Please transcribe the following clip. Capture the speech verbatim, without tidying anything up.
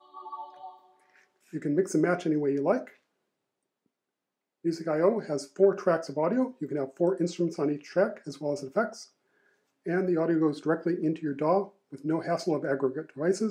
You can mix and match any way you like. Music dot i o has four tracks of audio. You can have four instruments on each track as well as effects. And the audio goes directly into your D A W with no hassle of aggregate devices.